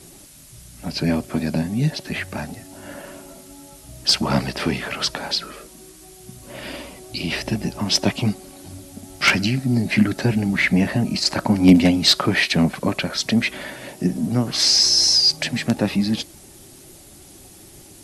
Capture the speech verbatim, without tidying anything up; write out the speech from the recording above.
Na co ja odpowiadałem: jesteś, Panie. Słuchamy Twoich rozkazów. I wtedy on z takim przedziwnym, filuternym uśmiechem i z taką niebiańskością w oczach, z czymś, no, z czymś metafizycznym,